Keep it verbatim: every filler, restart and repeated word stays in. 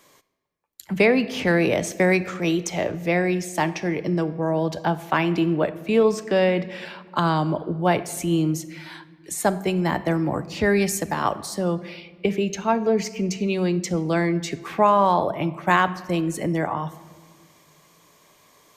very curious, very creative, very centered in the world of finding what feels good, um, what seems something that they're more curious about. So if a toddler's continuing to learn to crawl and grab things in their off